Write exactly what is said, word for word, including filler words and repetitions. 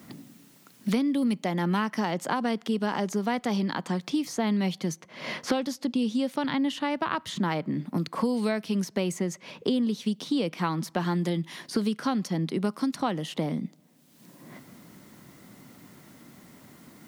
Wenn du mit deiner Marke als Arbeitgeber also weiterhin attraktiv sein möchtest, solltest du dir hiervon eine Scheibe abschneiden und Coworking Spaces ähnlich wie Key Accounts behandeln sowie Content über Kontrolle stellen.